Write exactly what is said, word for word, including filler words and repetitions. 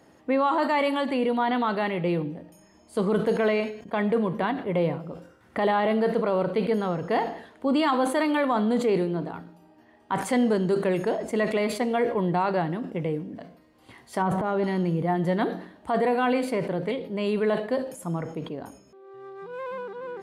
വിവാഹകാര്യങ്ങൾ തീരുമാനമാകാനിടയുണ്ട്. സുഹൃത്തുക്കളെ കണ്ടുമുട്ടാൻ ഇടയാകും. കലാരംഗത്ത് പ്രവർത്തിക്കുന്നവർക്ക് പുതിയ അവസരങ്ങൾ വന്നു ചേരുന്നതാണ്. അച്ഛൻ ബന്ധുക്കൾക്ക് ചില ക്ലേശങ്ങൾ ഉണ്ടാകാനും ഇടയുണ്ട്. ശാസ്താവിന് നീരാഞ്ജനം, ഭദ്രകാളി ക്ഷേത്രത്തിൽ നെയ്വിളക്ക് സമർപ്പിക്കുക.